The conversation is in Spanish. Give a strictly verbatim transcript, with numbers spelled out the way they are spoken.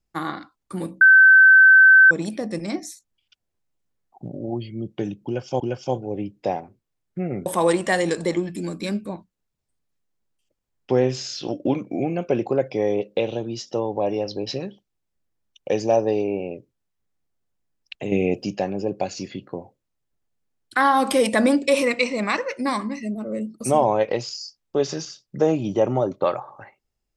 Ah, como ahorita tenés, Uy, mi película fa- favorita. Hmm, o favorita del, del último tiempo. Pues un- una película que he revisto varias veces es la de eh, Titanes del Pacífico. Ah, ok, también es de, es de Marvel. No, no es de Marvel, ¿o sí? No, es, pues es de Guillermo del Toro.